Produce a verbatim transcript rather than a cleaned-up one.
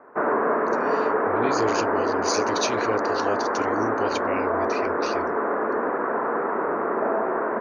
Миний зорилго бол өрсөлдөгчийнхөө толгой дотор юу болж байгааг мэдэх юм билээ.